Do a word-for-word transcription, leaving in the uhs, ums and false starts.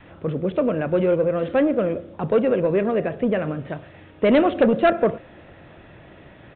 por supuesto con el apoyo del Gobierno de España y con el apoyo del Gobierno de Castilla-La Mancha. Tenemos que luchar por